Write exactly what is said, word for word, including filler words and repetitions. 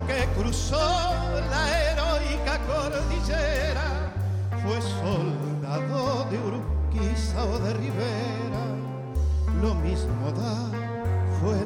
que cruzó la heroica cordillera, fue soldado de Urquiza o de Rivera, lo mismo da, fue